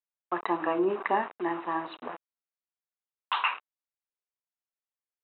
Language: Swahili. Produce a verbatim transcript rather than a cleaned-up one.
wa Tanganyika na Zanzibar.